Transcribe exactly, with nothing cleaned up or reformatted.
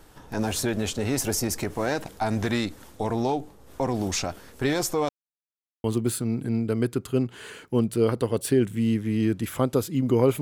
Наш сегодняшний гесть – российский поэт Андрей Орлов, Орлуша. Приветствую вас. So ein bisschen in der Mitte drin und äh, hat auch erzählt, wie, wie die Fantas ihm geholfen